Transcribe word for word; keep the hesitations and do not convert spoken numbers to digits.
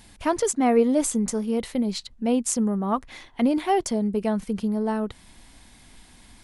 Countess Mary listened till he had finished, made some remark, and in her turn began thinking aloud.